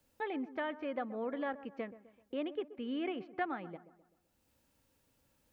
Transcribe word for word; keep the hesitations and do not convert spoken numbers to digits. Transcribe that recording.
നിങ്ങൾ ഇൻസ്റ്റാൾ ചെയ്ത modular kitchen എനിക്ക് തീരെ ഇഷ്ടമായില്ല.